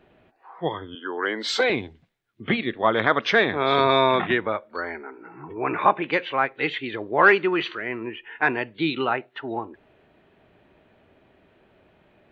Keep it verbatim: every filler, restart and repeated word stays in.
Why, you're insane. Beat it while you have a chance. Oh, give up, Brannon. When Hoppy gets like this, he's a worry to his friends and a delight to one.